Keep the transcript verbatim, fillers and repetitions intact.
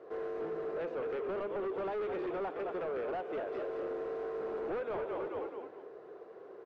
Eso, que corra un poquito el aire, que si no la gente no ve. Gracias. Bueno.